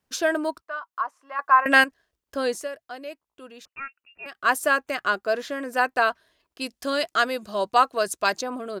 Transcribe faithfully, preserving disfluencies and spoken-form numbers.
प्रदूशण मुक्त आसल्या कारणान थंयसर अनेक टुरिस्टांचें आसा तें आकर्शण जाता की थंय आमी भोंवपाक वचपाचें म्हणून